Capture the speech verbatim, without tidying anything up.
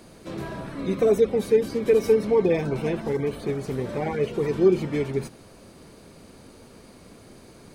E trazer conceitos interessantes e modernos, né, de pagamento de serviços ambientais, corredores de biodiversidade.